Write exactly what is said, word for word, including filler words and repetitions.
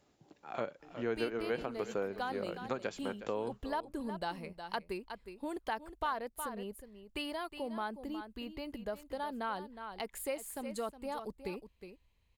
Uh, you're a very fun person. You're not judgmental. ਉਪਲਬਧ ਹੁੰਦਾ ਹੈ ਅਤੇ ਹੁਣ ਤੱਕ ਭਾਰਤ ਸਮੇਤ ਤੇਰਾਂ ਕੌਮਾਂਤਰੀ ਪੇਟੈਂਟ ਦਫ਼ਤਰਾਂ ਨਾਲ ਐਕਸੈਸ ਸਮਝੌਤਿਆਂ ਉੱਤੇ